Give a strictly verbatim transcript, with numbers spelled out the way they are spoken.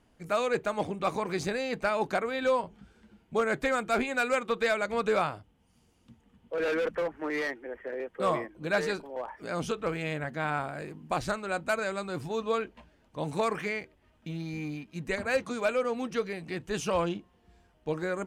espectadores, estamos junto a Jorge Gené, está Oscar Velo. Bueno, Esteban, ¿estás bien? Alberto te habla, ¿cómo te va? Hola Alberto, muy bien, gracias a Dios, todo no, bien. Gracias, ¿cómo va? Nosotros bien, acá, pasando la tarde hablando de fútbol con Jorge, y, y te agradezco y valoro mucho que, que estés hoy, porque de repente